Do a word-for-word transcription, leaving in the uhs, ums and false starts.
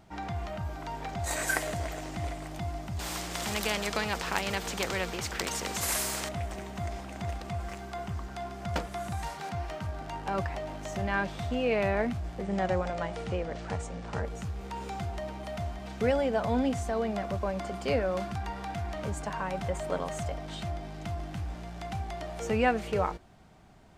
And again, you're going up high enough to get rid of these creases. Okay, so now here is another one of my favorite pressing parts. Really, the only sewing that we're going to do is to hide this little stitch. So you have a few options.